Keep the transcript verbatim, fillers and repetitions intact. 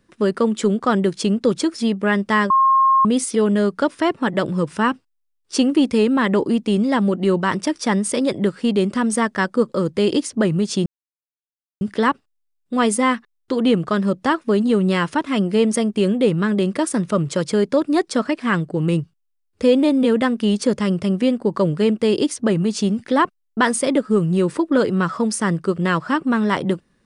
với công chúng còn được chính tổ chức Gibraltar Missioner cấp phép hoạt động hợp pháp. Chính vì thế mà độ uy tín là một điều bạn chắc chắn sẽ nhận được khi đến tham gia cá cược ở T X bảy mươi chín Club. Ngoài ra, tụ điểm còn hợp tác với nhiều nhà phát hành game danh tiếng để mang đến các sản phẩm trò chơi tốt nhất cho khách hàng của mình. Thế nên nếu đăng ký trở thành thành viên của cổng game T X bảy mươi chín Club, bạn sẽ được hưởng nhiều phúc lợi mà không sàn cược nào khác mang lại được.